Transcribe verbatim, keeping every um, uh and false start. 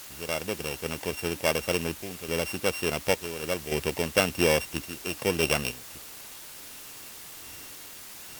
Gerard Decreto, nel corso del quale faremo il punto della situazione a poche ore dal voto con tanti ospiti e collegamenti.